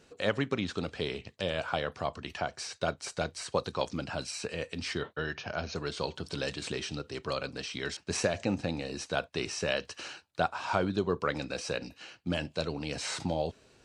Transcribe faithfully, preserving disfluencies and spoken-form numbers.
Everybody's going to pay uh, higher property tax. That's that's what the government has uh, ensured as a result of the legislation that they brought in this year. The second thing is that they said that how they were bringing this in meant that only a small